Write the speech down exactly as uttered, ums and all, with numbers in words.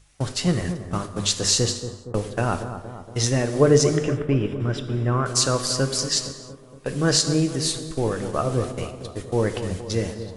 Well, tenet upon which the system is built up is that what is incomplete must be not self-subsistent, but must need the support of other things before it can exist.